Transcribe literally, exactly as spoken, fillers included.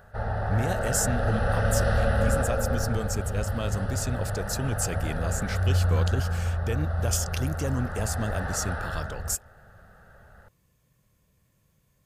Mehr essen, um abzunehmen. Diesen Satz müssen wir uns jetzt erstmal so ein bisschen auf der Zunge zergehen lassen, sprichwörtlich. Denn das klingt ja nun erstmal ein bisschen paradox.